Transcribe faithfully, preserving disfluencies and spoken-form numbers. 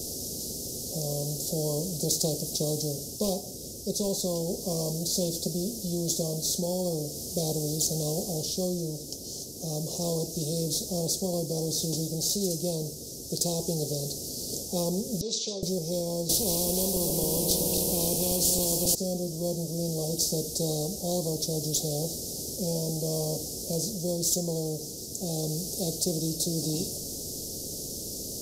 um, for this type of charger. But it's also um, safe to be used on smaller batteries, and I'll, I'll show you um, how it behaves on smaller batteries so we can see again the topping event. Um, this charger has uh, a number of modes. Uh, it has uh, the standard red and green lights that uh, all of our chargers have, and uh, has very similar um, activity to the